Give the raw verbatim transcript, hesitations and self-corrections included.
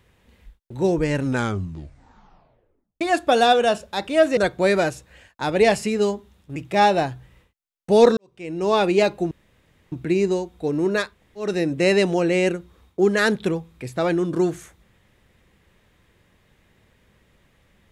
gobernando. Aquellas palabras, aquellas de Cuevas, habría sido indicada por lo que no había cumplido con una orden de demoler un antro que estaba en un roof